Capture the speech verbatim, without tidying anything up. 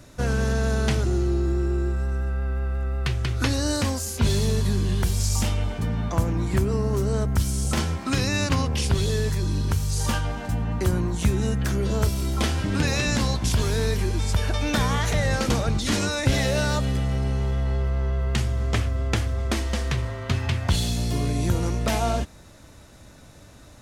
Little sniggers on your lips, little triggers in your grip, little triggers, my hand on your hip. Worrying about